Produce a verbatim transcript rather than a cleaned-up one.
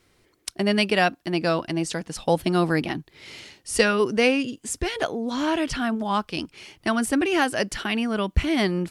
And then they get up and they go and they start this whole thing over again. So they spend a lot of time walking. Now, when somebody has a tiny little pen